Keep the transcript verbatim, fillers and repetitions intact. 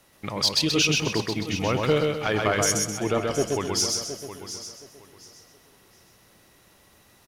aus tierischen Produkten wie Molke, Eiweißen oder Propolis.